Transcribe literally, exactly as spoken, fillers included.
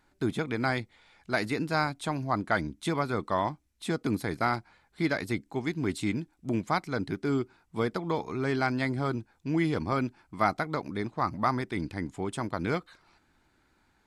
từ trước đến nay lại diễn ra trong hoàn cảnh chưa bao giờ có, chưa từng xảy ra khi đại dịch cô vít mười chín bùng phát lần thứ tư với tốc độ lây lan nhanh hơn, nguy hiểm hơn và tác động đến khoảng ba mươi tỉnh, thành phố trong cả nước.